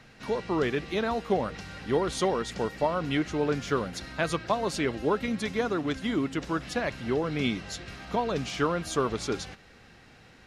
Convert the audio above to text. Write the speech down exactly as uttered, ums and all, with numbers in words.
Incorporated in Elkhorn, your source for Farm Mutual Insurance, has a policy of working together with you to protect your needs. Call Insurance Services